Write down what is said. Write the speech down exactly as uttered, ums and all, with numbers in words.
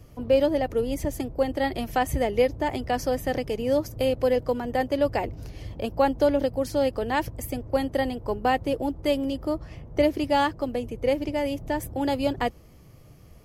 Bomberos de la provincia se encuentran en fase de alerta en caso de ser requeridos eh, por el comandante local. En cuanto a los recursos de CONAF, se encuentran en combate un técnico, tres brigadas con veintitrés brigadistas, un avión a